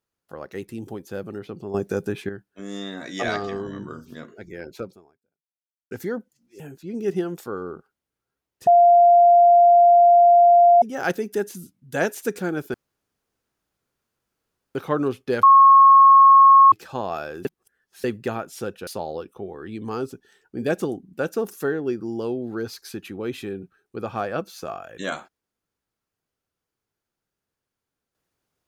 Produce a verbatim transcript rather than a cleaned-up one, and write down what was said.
for like eighteen point seven or something like that this year. Yeah, yeah, um, I can't remember. Yep. Again, something like that. If you're, if you can get him for, yeah, I think that's that's the kind of thing the Cardinals definitely, because they've got such a solid core. You might, as, I mean, that's a that's a fairly low risk situation with a high upside. Yeah.